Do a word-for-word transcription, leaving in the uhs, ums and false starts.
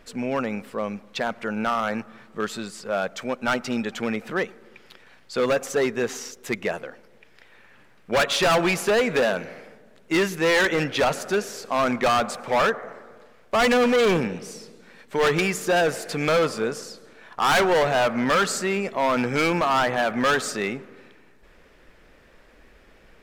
this morning from chapter nine, verses uh, tw- nineteen to twenty-three. So let's say this together. What shall we say then? Is there injustice on God's part? By no means. For he says to Moses, I will have mercy on whom I have mercy,